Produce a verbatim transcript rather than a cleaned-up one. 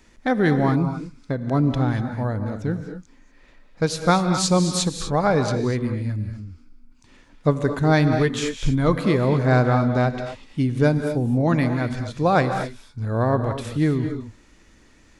Everyone, at one time or another, has found some surprise awaiting him, of the kind which Pinocchio had on that eventful morning of his life. There are but few.